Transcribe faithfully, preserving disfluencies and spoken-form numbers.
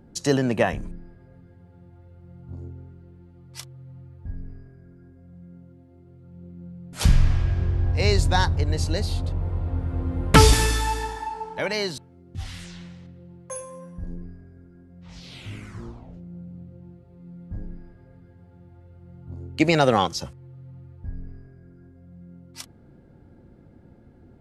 still in the game. Is that in this list? There it is. Give me another answer.